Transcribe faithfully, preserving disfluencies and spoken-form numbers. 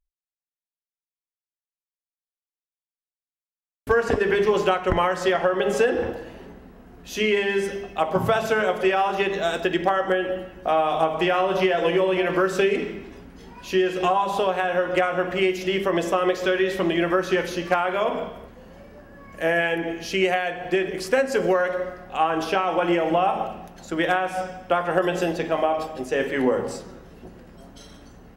First individual is Doctor Marcia Hermanson. She is a professor of theology at the Department uh, of Theology at Loyola University. She has also had her, got her P H D from Islamic Studies from the University of Chicago. And she had, did extensive work on Shah Wali Allah. So we asked Doctor Hermanson to come up and say a few words.